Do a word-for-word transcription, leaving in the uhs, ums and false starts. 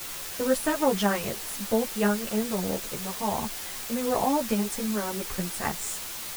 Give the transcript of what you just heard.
There were several giants, both young and old, in the hall, and they were all dancing around the princess.